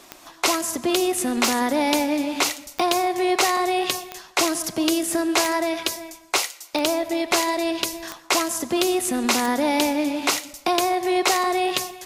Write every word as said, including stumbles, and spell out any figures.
wants to be somebody. Everybody wants to be somebody. Everybody wants to be somebody. Everybody